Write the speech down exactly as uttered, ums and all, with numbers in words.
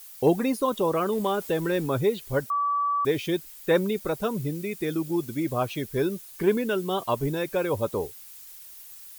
ઓગણીસસો ચોરાણુંમાં તેમણે મહેશ ભટ્ટ નિર્દેશિત તેમની પ્રથમ હિન્દી તેલુગુ દ્વિભાષી ફિલ્મ ક્રિમિનલમાં અભિનય કર્યો હતો.